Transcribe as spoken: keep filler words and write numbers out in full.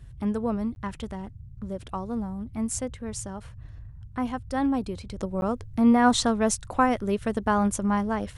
And the woman, after that, lived all alone, and said to herself, I have done my duty to the world, and now shall rest quietly for the balance of my life.